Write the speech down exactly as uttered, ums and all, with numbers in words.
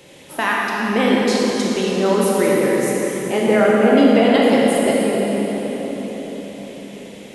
fact meant to be nose breathers, and there are many benefits that you